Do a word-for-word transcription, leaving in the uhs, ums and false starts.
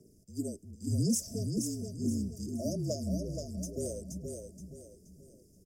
You know, this, this, this, online, online,